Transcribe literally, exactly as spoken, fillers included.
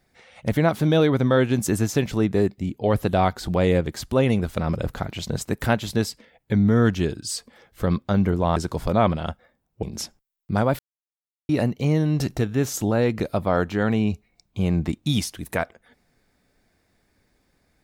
And if you're not familiar with emergence, it's essentially the, the orthodox way of explaining the phenomena of consciousness, that consciousness emerges from underlying physical phenomena. My wife, an end to this leg of our journey in the East. We've got